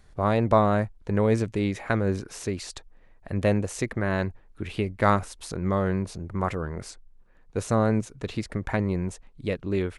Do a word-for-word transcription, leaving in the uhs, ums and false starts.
By and by the noise of these hammers ceased, and then the sick man could hear gasps and moans and mutterings, the signs that his companions yet lived.